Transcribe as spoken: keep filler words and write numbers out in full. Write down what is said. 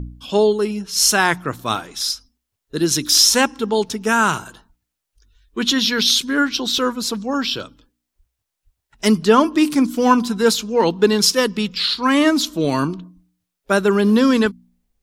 holy sacrifice that is acceptable to God, which is your spiritual service of worship. And don't be conformed to this world, but instead be transformed by the renewing of